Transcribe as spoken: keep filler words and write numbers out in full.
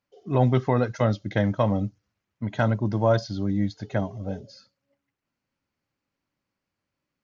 Long before electronics became common, mechanical devices were used to count events.